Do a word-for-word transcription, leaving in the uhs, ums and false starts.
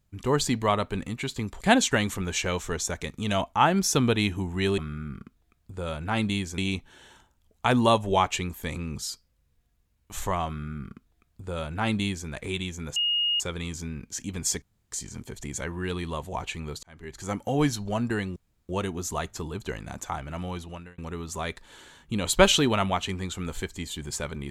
Dorsey brought up an interesting point, kind of straying from the show for a second. You know, I'm somebody who really, um, the nineties, the, I love watching things from the nineties and the eighties and the seventies and even sixties and fifties. I really love watching those time periods because I'm always wondering what it was like to live during that time. And I'm always wondering what it was like, you know, especially when I'm watching things from the fifties through the seventies.